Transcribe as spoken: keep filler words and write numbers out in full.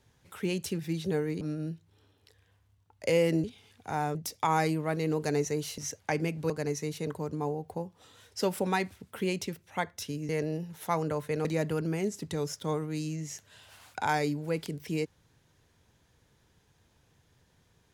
creative visionary, um, and uh, I run an organization. I make an organization called Mawoko. So for my creative practice, then founder of an audio adornments to tell stories. I work in theatre.